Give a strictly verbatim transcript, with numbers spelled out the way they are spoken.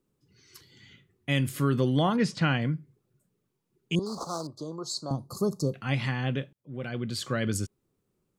And for the longest time, anytime Gamersmack clicked it, I had what I would describe as a